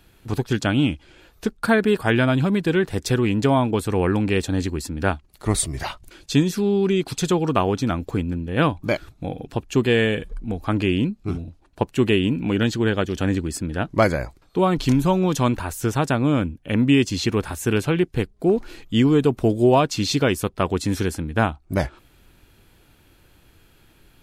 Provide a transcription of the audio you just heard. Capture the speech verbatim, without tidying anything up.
보석실장이 특활비 관련한 혐의들을 대체로 인정한 것으로 언론계에 전해지고 있습니다. 그렇습니다. 진술이 구체적으로 나오진 않고 있는데요. 네. 뭐 법조계 뭐 관계인, 음. 뭐 법조계인 뭐 이런 식으로 해가지고 전해지고 있습니다. 맞아요. 또한 김성우 전 다스 사장은 엠비의 지시로 다스를 설립했고 이후에도 보고와 지시가 있었다고 진술했습니다. 네.